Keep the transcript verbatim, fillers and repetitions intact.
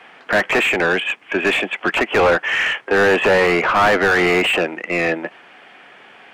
practitioners, physicians in particular, there is a high variation in